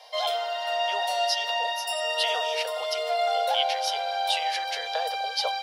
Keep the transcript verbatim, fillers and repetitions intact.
一、用无机童子具有一闪不惊、不易置信、蓄势致呆的功效。